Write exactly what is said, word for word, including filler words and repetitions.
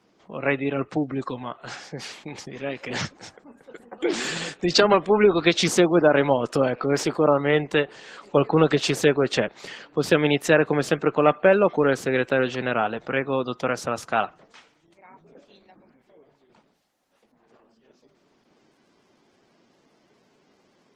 vorrei dire al pubblico, ma direi che diciamo al pubblico che ci segue da remoto, ecco, sicuramente qualcuno che ci segue c'è. Possiamo iniziare come sempre con l'appello, a cura del segretario generale. Prego, dottoressa La Scala.